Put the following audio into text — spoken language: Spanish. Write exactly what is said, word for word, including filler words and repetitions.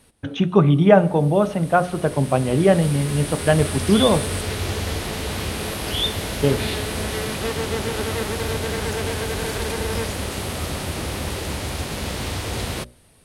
¿Los chicos irían con vos en caso te acompañarían en, en esos planes futuros? Sí.